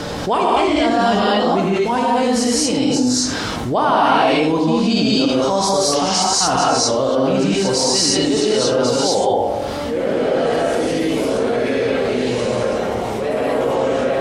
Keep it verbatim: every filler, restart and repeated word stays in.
Why any other man requires sins? Why would he, the apostle, ask us for a reason for sin in verse four?